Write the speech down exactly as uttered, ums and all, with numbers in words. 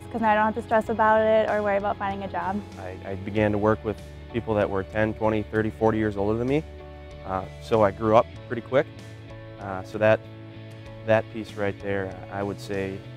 because now I don't have to stress about it or worry about finding a job. I, I began to work with people that were ten, twenty, thirty, forty years older than me, uh, so I grew up pretty quick. Uh, so that, that piece right there, I would say,